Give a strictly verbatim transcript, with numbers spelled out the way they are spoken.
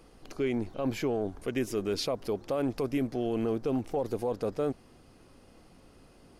câini. Am și o fetiță de șapte opt ani, tot timpul ne uităm foarte, foarte atent.